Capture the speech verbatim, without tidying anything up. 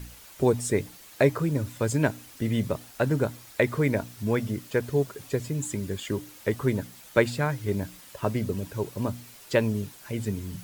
ꯄꯣꯠꯁꯦ ꯑꯩꯈꯣꯏꯅ ꯐꯖꯅ ꯄꯤꯕꯤꯕ ꯑꯗꯨꯒ ꯑꯩꯈꯣꯏꯅ ꯃꯣꯏꯒꯤ ꯆꯠꯊꯣꯛ ꯆꯠꯁꯤꯟꯁꯤꯡꯗꯁꯨ ꯑꯩꯈꯣꯏꯅ ꯄꯩꯁꯥ ꯍꯦꯟꯅ ꯊꯥꯕꯤꯕ ꯃꯊꯧ ꯑꯃ ꯆꯪꯏ ꯍꯥꯏꯖꯅꯤꯡꯏ꯫